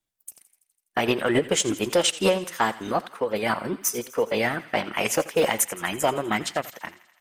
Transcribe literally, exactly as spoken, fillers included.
Bei den Olympischen Winterspielen traten Nordkorea und Südkorea beim Eishockey als gemeinsame Mannschaft an.